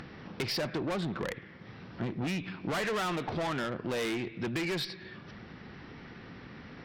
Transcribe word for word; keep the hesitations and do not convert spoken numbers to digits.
except it wasn't great. Right? We, right around the corner lay the biggest